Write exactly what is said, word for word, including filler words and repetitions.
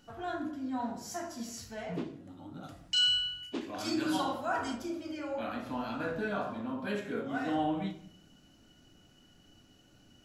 Plein de clients satisfaits. On en a. Alors, qui nous envoient des petites vidéos. Alors, ils sont amateurs, mais n'empêche qu'ils ouais. ont envie.